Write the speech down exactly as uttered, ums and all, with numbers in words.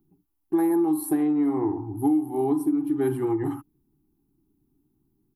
Pleno, sênior, vovô, se não tiver júnior.